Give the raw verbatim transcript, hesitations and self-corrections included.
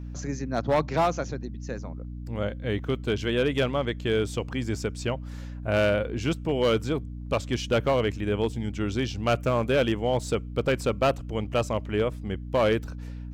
éliminatoires grâce à ce début de saison-là. Ouais, écoute, je vais y aller également avec euh, surprise, déception. Euh, juste pour euh, dire, parce que je suis d'accord avec les Devils du New Jersey, je m'attendais à les voir se, peut-être se battre pour une place en play-off, mais pas être